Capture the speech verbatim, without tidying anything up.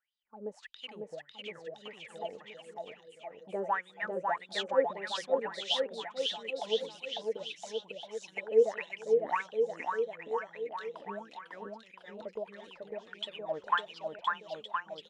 Mister Peter, Mister Peter, does I remember that story where someone was shooting at